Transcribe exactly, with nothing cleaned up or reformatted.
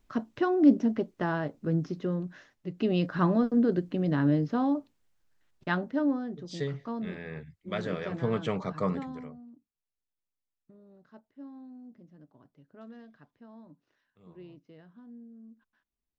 가평 괜찮겠다. 왠지 좀 느낌이 강원도 느낌이 나면서 양평은 조금 그치? 가까운 예, 느낌도 맞아. 양평은 있잖아. 좀 그래서 가까운 느낌 들어. 가평, 음, 가평 괜찮을 것 같아. 그러면 가평 우리 어, 이제 한